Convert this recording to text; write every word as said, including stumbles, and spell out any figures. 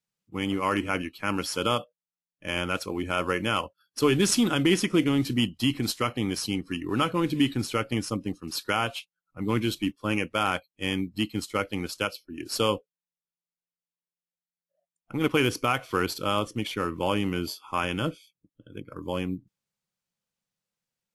when you already have your camera set up, and that's what we have right now. So in this scene, I'm basically going to be deconstructing the scene for you. We're not going to be constructing something from scratch. I'm going to just be playing it back and deconstructing the steps for you. So I'm going to play this back first. Uh, let's make sure our volume is high enough. I think our volume